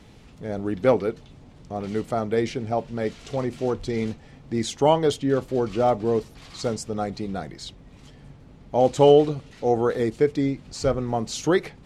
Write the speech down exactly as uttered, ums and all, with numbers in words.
and rebuild it on a new foundation, helped make twenty fourteen the strongest year for job growth since the nineteen nineties. All told, over a fifty-seven month streak,